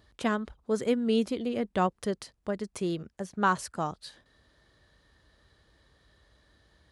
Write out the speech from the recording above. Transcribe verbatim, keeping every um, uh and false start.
Champ was immediately adopted by the team as mascot.